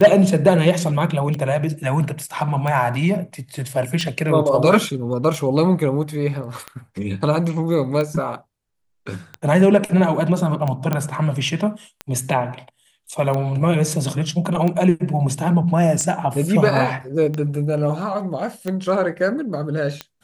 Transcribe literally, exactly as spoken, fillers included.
لا صدقني هيحصل معاك لو انت لابس، لو انت بتستحمى ميه عاديه تت- تتفرفشك كده ما وتفضل. بقدرش ما بقدرش والله، ممكن اموت فيها. انا عندي فوبيا من الميه الساقعه. انا عايز اقول لك ان انا اوقات مثلا ببقى مضطر استحمى في الشتاء مستعجل، فلو الميه لسه ما سخنتش ممكن اقوم قلب ومستحمى بميه ساقعه ده دي في بقى ده, ده, ده, ده لو هقعد معفن شهر كامل ما اعملهاش.